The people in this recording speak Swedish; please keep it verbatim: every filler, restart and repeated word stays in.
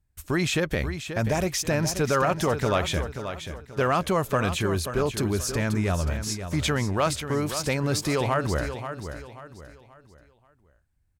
Free shipping, Free shipping, and that extends and that to their extends outdoor, to their collection. outdoor collection. Their outdoor furniture is built to withstand the elements, featuring rust-proof stainless steel hardware.